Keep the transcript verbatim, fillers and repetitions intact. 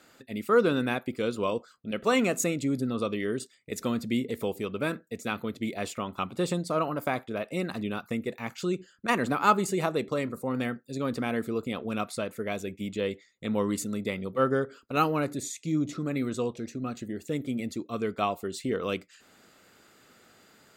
any further than that because, well, when they're playing at Saint Jude's in those other years, it's going to be a full field event. It's not going to be as strong competition, so I don't want to factor that in. I do not think it actually matters. Now, obviously, how they play and perform there is going to matter if you're looking at win upside for guys like D J and more recently Daniel Berger, but I don't want it to skew too many results or too much of your thinking into other golfers here. Like,